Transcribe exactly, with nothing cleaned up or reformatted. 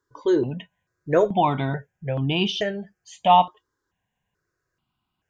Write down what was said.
include no border, no nation, stop